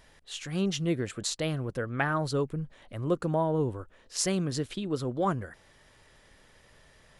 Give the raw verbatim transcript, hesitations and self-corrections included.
Strange niggers would stand with their mouths open and look him all over, same as if he was a wonder.